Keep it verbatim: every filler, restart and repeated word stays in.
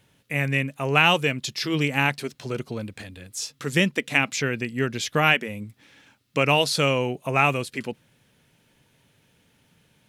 and then allow them to truly act with political independence, prevent the capture that you're describing, but also allow those people